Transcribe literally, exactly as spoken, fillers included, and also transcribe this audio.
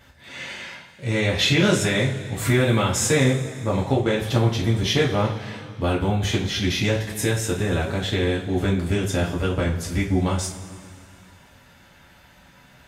השיר הזה הופיע למעשה במקור ב-אלף תשע מאות שבעים ושבע באלבום של שלישיית קצה השדה, להקה שראובן גבירץ היה חבר בהם, צבי גומאסט.